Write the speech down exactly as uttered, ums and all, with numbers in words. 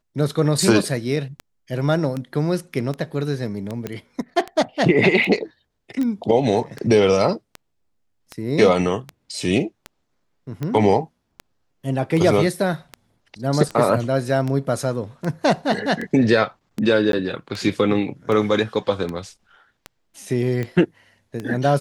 Nos Sí. conocimos ayer. Hermano, ¿cómo es que no te acuerdes de mi nombre? ¿Qué? ¿Cómo? ¿De verdad? ¿Qué Sí. va, no? ¿Sí? Ujú. ¿Cómo? En O aquella sea, fiesta. Nada sí, más que ah, andabas ya muy pasado. ya, ya, ya, ya. Pues sí, fueron, fueron varias copas de más. Sí. Andabas